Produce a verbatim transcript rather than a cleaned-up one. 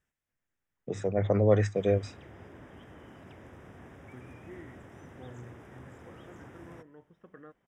están dejando varias tareas. Pues es que con, con las escuelas, la neta, no, no ajusta para nada.